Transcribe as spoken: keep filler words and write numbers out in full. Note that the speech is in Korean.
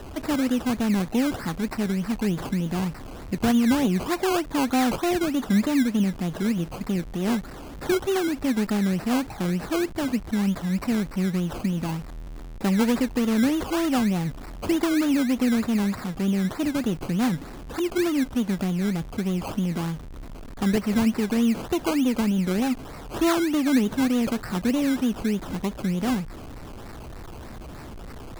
차로를 차단하고 가부 처리하고 있습니다. 이 때문에 이 사고여파가 서울역의 종점 부근에까지 미치고 있고요. 칠 킬로미터 구간에서 거의 서울까지만 정체를 보이고 있습니다. 경부고속도로는 서울 방향 칠곡물류 부근에서는 사고는 처리가 됐지만 삼 킬로미터 구간을 막히고 있습니다. 반대 부산 쪽은 수도권 구간인데요. 수원 부근 의처리에서 가브레일 스위치 작업 중이라